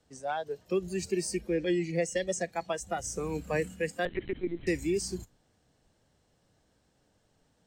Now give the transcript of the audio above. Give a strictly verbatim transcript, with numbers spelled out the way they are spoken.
Todos os triciclos eles recebem essa capacitação para prestar esse tipo de serviço.